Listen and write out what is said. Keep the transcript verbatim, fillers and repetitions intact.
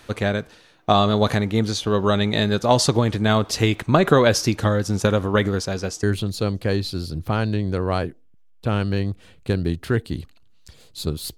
look at it. Um, and what kind of games it's running, and it's also going to now take micro S D cards instead of a regular size S D. In some cases, and finding the right timing can be tricky. So